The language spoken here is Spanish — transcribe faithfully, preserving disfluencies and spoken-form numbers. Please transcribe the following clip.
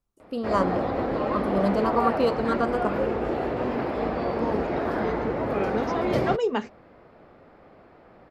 Finlandia. Aunque yo no entiendo cómo es que yo estoy matando acá. Pero no sabía, no me imagino.